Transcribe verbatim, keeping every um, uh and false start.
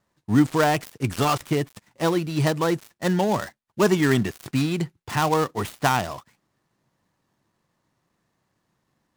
roof racks, exhaust kits, L E D headlights, and more. Whether you're into speed, power, or style,